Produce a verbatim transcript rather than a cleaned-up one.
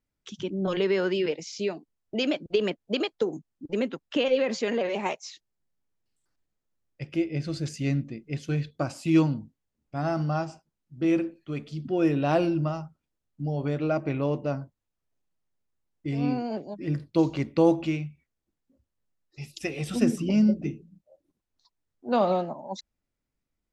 que, que no le veo diversión. Dime, dime, dime tú, dime tú, ¿qué diversión le ves a eso? Es que eso se siente, eso es pasión. Nada más ver tu equipo del alma mover la pelota, el, Mm, el toque-toque, ese- eso se siente. no, no, no.